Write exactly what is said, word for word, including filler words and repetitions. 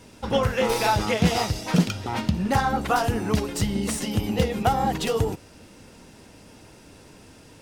Naval di cinéma Joe.